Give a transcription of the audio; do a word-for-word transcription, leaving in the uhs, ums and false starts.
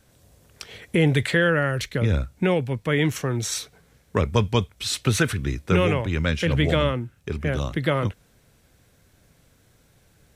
In the Kerr article? Yeah. No, but by inference. Right, but but specifically, there no, won't no, be a mention of woman. It'll be yeah, gone. It'll be gone.